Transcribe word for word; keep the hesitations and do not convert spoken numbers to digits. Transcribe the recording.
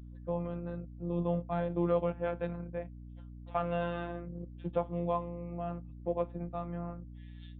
그러면은 노동파에 노력을 해야 되는데, 자는 진짜 건강만 확보가 된다면